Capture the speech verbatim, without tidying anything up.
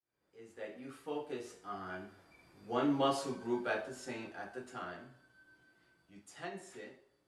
is that you focus on one muscle group at the same at the time. You tense it